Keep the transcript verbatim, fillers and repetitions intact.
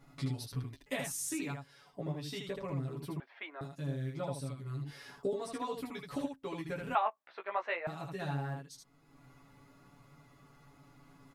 glas punkt se om man vill kika på de här otroligt fina eh, glasögonen. Och om man ska vara otroligt kort och lite rapp så kan man säga att det är